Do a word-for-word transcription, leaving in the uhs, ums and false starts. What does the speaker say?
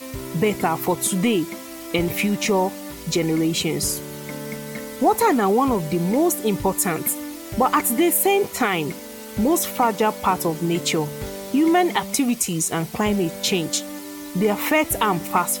better for today and future generations. Water now one of the most important, but at the same time, most fragile part of nature. Human activities and climate change, they affect am fast